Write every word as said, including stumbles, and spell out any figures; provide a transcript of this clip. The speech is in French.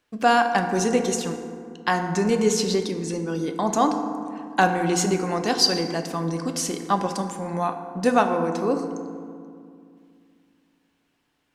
Pas à me poser des questions, à me donner des sujets que vous aimeriez entendre, à me laisser des commentaires sur les plateformes d'écoute, c'est important pour moi de voir vos retours.